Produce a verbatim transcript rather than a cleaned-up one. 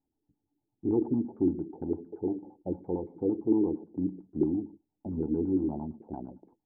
Looking through the telescope, I saw a circle of deep blue on the little round planet.